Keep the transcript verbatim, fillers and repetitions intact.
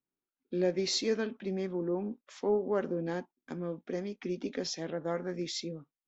L'edició del primer volum fou guardonat amb el Premi Crítica Serra d'Or d'Edició.